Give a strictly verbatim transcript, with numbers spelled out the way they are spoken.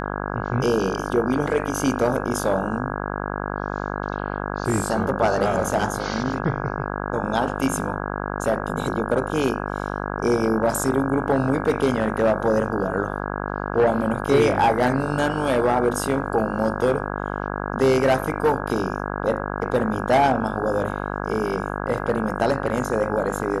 Ujú. Eh, yo vi los requisitos y son Sí, santo son padre, o sea, pesados. son, son altísimos. O sea, yo creo que eh, va a ser un grupo muy pequeño el que va a poder jugarlo. O a menos que Sí, hagan una nueva versión con un motor de gráficos que, per- que permita a más jugadores eh, experimentar la experiencia de jugar ese